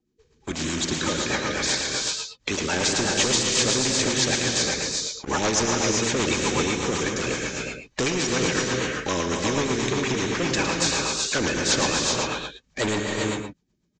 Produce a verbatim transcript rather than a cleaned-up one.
would use to cut darkness. It lasted just seventy-two seconds, rising and fading away perfectly. Days later, while reviewing the computer printouts, Herman saw it. And in,